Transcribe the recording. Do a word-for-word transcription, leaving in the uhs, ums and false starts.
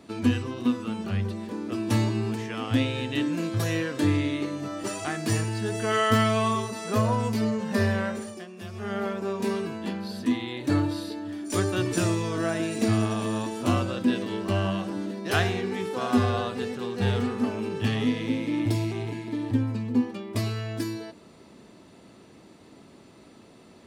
Middle of the night, the moon was shining clearly. I met a girl with golden hair, and never the one did see us. With a do-ra-ya, father diddle-ha, diary fa diddle derum day.